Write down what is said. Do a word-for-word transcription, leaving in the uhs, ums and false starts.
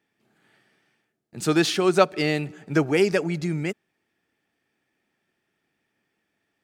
And so this shows up in, in the way that we do ministry.